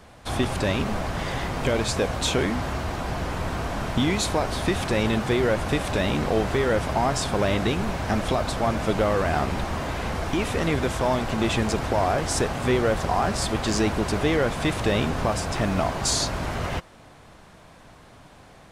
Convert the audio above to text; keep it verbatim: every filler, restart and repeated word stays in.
fifteen, go to step two. Use flaps fifteen and V REF fifteen or V REF ice for landing and flaps one for go around. If any of the following conditions apply, set V REF ice, which is equal to V REF fifteen plus ten knots.